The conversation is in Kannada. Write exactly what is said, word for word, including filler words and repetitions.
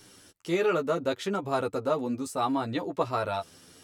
ಕೇರಳದ ದಕ್ಷಿಣ ಭಾರತದ ಒಂದು ಸಾಮಾನ್ಯ ಉಪಹಾರ.